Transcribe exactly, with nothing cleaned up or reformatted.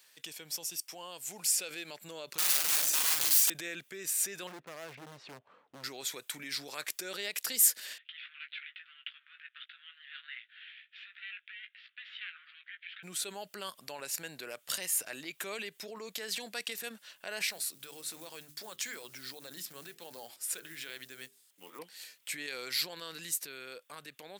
F M cent six points, vous le savez maintenant après C D L P, c'est dans les parages l'émission où je reçois tous les jours acteurs et actrices qui font l'actualité dans notre beau département nivernais. C D L P spécial aujourd'hui puisque nous sommes en plein dans la semaine de la presse à l'école et pour l'occasion, P A C F M a la chance de recevoir une pointure du journalisme indépendant. Salut Jérémy Demey. Bonjour. Tu es euh, journaliste euh, indépendant,